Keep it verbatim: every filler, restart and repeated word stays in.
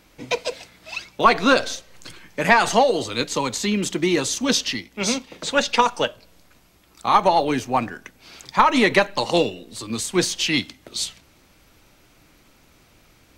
Like this. It has holes in it, so it seems to be a Swiss cheese. Mm-hmm. Swiss chocolate. I've always wondered, how do you get the holes in the Swiss cheese?